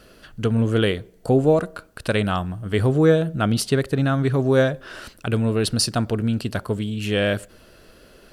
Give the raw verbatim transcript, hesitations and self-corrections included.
domluvili cowork, který nám vyhovuje, na místě, ve který nám vyhovuje, a domluvili jsme si tam podmínky takový, že